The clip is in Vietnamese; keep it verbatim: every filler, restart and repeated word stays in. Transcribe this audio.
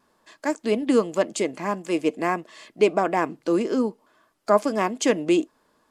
các tuyến đường vận chuyển than về Việt Nam để bảo đảm tối ưu, có phương án chuẩn bị